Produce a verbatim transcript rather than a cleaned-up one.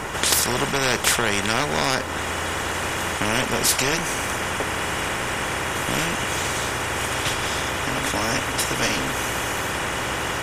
Just a little bit of that trade, not a lot. Alright, that's good. Alright. And apply it to the vein.